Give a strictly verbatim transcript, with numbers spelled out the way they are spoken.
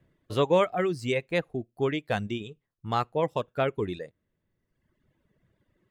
অজগৰ আৰু জীয়েকে শোক কৰি কান্দি মাকৰ সৎকাৰ কৰিলে